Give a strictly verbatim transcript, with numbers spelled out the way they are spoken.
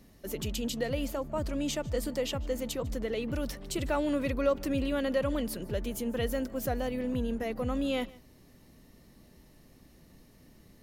cincizeci și cinci de lei sau patru mii șapte sute șaptezeci și opt de lei brut. Circa unu virgulă opt milioane de români sunt plătiți în prezent cu salariul minim pe economie.